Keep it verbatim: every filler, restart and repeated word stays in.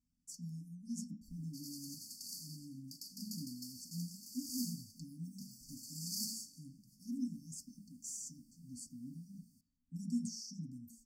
So as a point of um, otherwise, I think we have done performance in every aspect except the storyline. Maybe it should have been